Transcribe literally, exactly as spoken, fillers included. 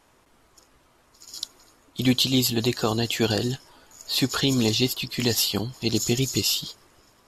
Il utilise le décor naturel, supprime les gesticulations et les péripéties.